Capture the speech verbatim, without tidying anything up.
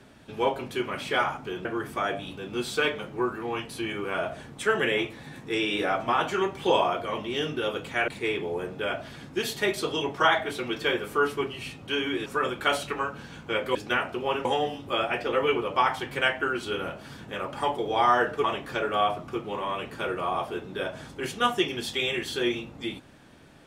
Welcome to my shop in Library five E. In this segment, we're going to uh, terminate a uh, modular plug on the end of a Cat cable, and uh, this takes a little practice. I'm going to tell you the first one you should do in front of the customer. Uh, go, is not the one at home. Uh, I tell everybody with a box of connectors and a and a hunk of wire, and put on and cut it off, and put one on and cut it off. And uh, there's nothing in the standard saying the